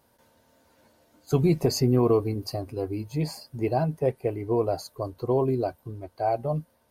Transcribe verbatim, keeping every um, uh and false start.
Subite sinjoro Vincent leviĝis, dirante, ke li volas kontroli la kunmetadon.